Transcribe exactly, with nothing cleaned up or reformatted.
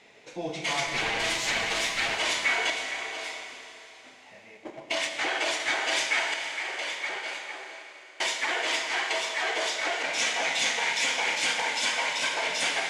forty-five degrees.